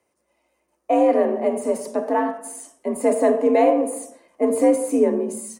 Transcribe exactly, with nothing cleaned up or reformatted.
Eran en ses patratgs, en ses sentiments, en ses siemis.